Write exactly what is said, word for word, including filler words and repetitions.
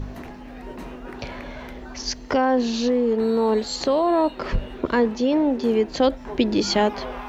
скажи ноль сорок один девятьсот пятьдесят